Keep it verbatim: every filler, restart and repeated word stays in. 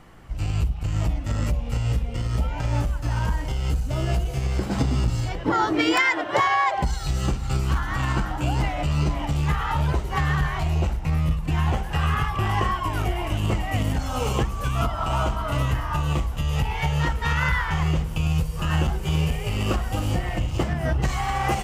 Pull me out of bed.